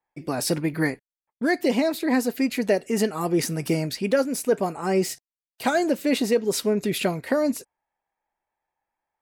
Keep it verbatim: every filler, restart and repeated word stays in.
Blast. It'll be great. Rick the hamster has a feature that isn't obvious in the games. He doesn't slip on ice. Kind the fish is able to swim through strong currents.